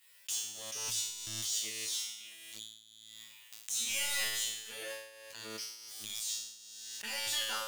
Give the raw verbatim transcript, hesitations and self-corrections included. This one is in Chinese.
戒指，戒指，谁知道